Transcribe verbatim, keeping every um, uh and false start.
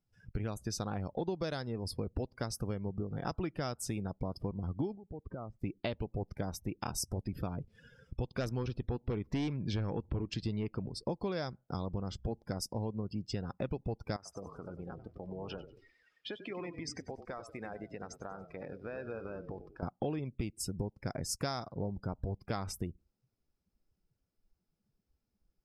Prihláste sa na jeho odoberanie vo svojej podcastovej mobilnej aplikácii na platformách Google Podcasty, Apple Podcasty a Spotify. Podcast môžete podporiť tým, že ho odporúčite niekomu z okolia, alebo náš podcast ohodnotíte na Apple Podcastoch, veľmi nám to pomôže. Všetky olympijské podcasty nájdete na stránke w w w bodka olympic bodka es ká lomka podcasty.